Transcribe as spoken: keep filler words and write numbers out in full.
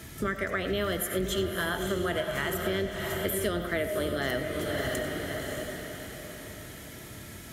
Market right now, it's inching up from what it has been. It's still incredibly low.